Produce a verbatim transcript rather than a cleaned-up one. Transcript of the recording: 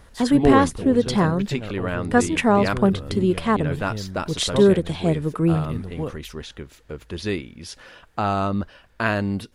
As we passed through the town, Cousin Charles the, the pointed to the academy, you know, that's, that's which stood at the head with, of a green. Um, increased risk of, of disease. Um, and